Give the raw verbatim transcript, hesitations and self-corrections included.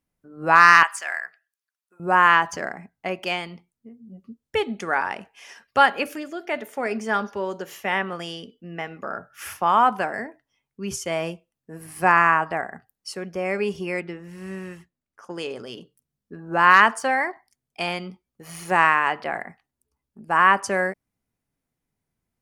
Water. Water. Again, bit dry. But if we look at, for example, the family member father, we say vader. So there we hear the v clearly. Water and vader. Water.